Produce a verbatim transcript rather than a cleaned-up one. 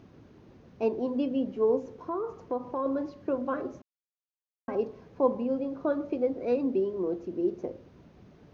An individual's past performance provides for building confidence and being motivated.